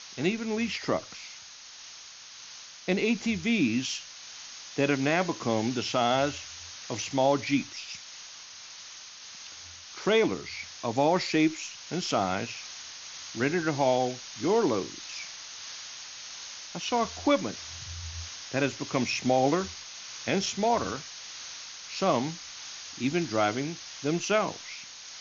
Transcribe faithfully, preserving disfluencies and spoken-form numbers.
and even lease trucks, and A T Vs that have now become the size of small Jeeps. Trailers of all shapes and size, ready to haul your loads. I saw equipment that has become smaller and smarter, some even driving themselves.